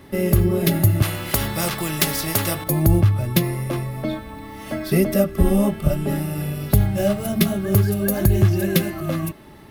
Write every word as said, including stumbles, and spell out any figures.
bakule sitapupale sitapupale lava mabozo walezela